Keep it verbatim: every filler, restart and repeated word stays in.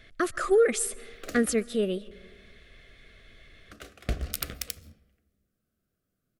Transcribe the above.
Of course, answered Katie.